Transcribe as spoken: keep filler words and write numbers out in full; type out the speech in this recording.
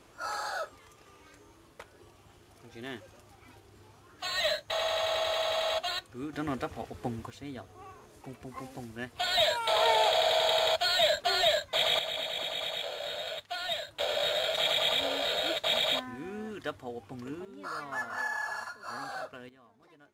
Chứ nè cứ cho nó đắp họ bùng có sẽ dọc bùng bùng bùng bùng đây cứ đắp họ bùng nữa rồi rồi